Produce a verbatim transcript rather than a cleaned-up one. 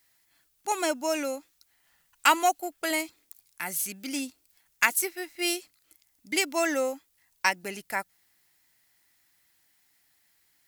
kpɔmebolo, amɔkukple, azibli, atiƒiƒi, blibolo, agbelika